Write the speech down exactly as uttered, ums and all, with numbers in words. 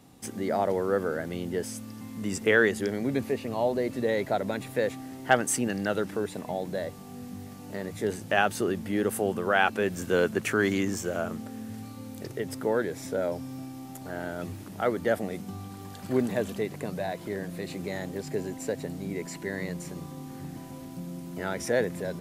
The Ottawa River, I mean, just these areas. I mean, we've been fishing all day today, caught a bunch of fish, haven't seen another person all day. And it's just absolutely beautiful, the rapids, the, the trees, um, it, it's gorgeous. So um, I would definitely, wouldn't hesitate to come back here and fish again, just because it's such a neat experience. And you know, like I said, it's a,